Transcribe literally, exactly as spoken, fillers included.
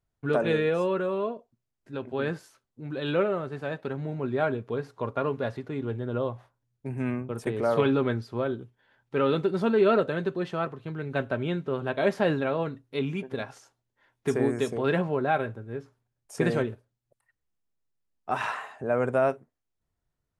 Un bloque Tal de vez. oro, lo Ujú, puedes. El oro no sé, sabes, pero es muy moldeable. Puedes cortar un pedacito y ir vendiéndolo. ujú, sí, Corte, claro. sueldo mensual. Pero no, te- no solo de oro, también te puedes llevar, por ejemplo, encantamientos, la cabeza del dragón, Ujú. elitras. Te, Sí, pu- sí, te sí. podrías volar, ¿entendés? ¿Qué te Sí. llevarías? Ah, la verdad.